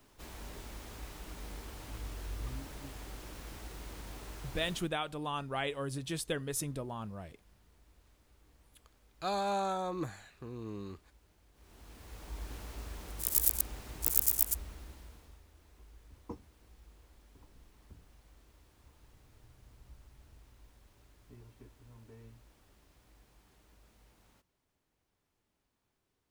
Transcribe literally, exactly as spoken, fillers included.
bench without DeLon Wright, or is it just they're missing DeLon Wright? Um, hmm.